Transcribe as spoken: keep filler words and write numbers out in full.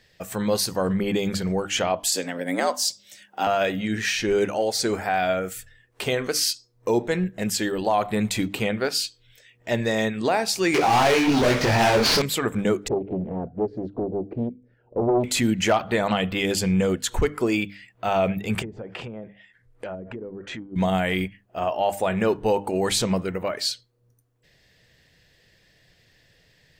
for most of our meetings and workshops and everything else. Uh, you should also have Canvas open, and so you're logged into Canvas. And then lastly, I like to have some sort of note-taking app. This is Google Keep, a way to jot down ideas and notes quickly um, in case I can't uh, get over to my uh, offline notebook or some other device.